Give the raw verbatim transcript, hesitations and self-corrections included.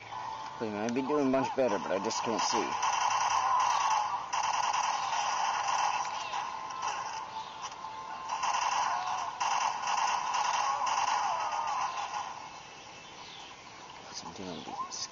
I mean, I'd be doing much better, but I just can't see. Something on these.